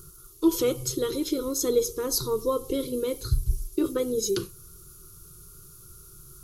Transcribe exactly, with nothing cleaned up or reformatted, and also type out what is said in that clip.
En fait, la référence à l'espace renvoie au périmètre urbanisé.